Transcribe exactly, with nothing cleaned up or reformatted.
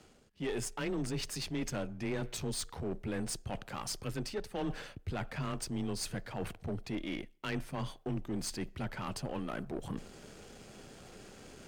Hier ist einundsechzig Meter, der T U S Koblenz Podcast, präsentiert von plakat verkauft punkt de. Einfach und günstig Plakate online buchen.